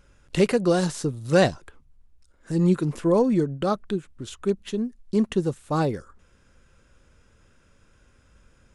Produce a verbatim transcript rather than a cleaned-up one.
Take a glass of that, and you can throw your doctor's prescription into the fire.